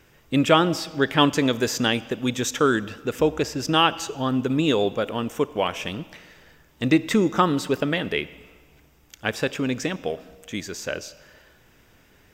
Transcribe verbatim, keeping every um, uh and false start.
In John's recounting of this night that we just heard, the focus is not on the meal, but on foot washing, and it too comes with a mandate. I've set you an example, Jesus says.